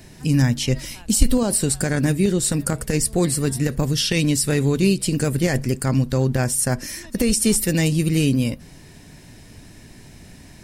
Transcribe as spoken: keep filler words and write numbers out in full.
иначе. И ситуацию с коронавирусом как-то использовать для повышения своего рейтинга вряд ли кому-то удастся. Это естественное явление.